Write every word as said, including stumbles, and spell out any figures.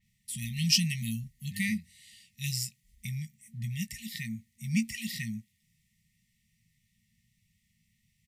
זה לא משנה מהו, אוקיי? אז בימדתי לכם, אימיתי לכם.